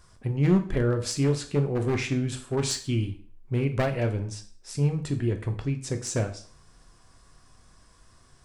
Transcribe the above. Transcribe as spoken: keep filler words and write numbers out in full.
A new pair of sealskin overshoes for ski, made by Evans, seemed to be a complete success.